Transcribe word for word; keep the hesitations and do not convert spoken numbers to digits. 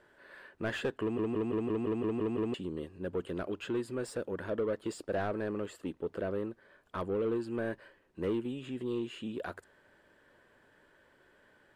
Naše tlumčími, neboť naučili jsme se odhadovati správné množství potravin a volili jsme nejvýživnější a